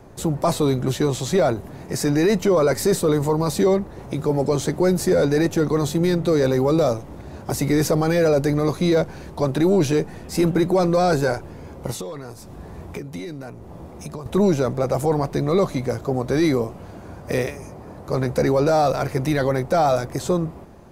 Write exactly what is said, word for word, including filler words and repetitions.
Es un paso de inclusión social, es el derecho al acceso a la información y como consecuencia el derecho al conocimiento y a la igualdad. Así que de esa manera la tecnología contribuye siempre y cuando haya personas que entiendan y construyan plataformas tecnológicas, como te digo, eh, Conectar Igualdad, Argentina Conectada, que son